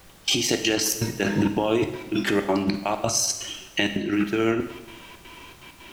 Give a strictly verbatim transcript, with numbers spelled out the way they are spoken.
He suggested that the boy look around us and return